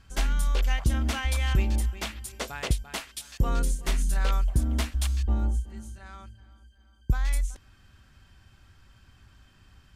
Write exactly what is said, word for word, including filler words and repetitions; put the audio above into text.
Sound catch on fire. Win, win, bye, bye. Bust this sound. Bust this sound.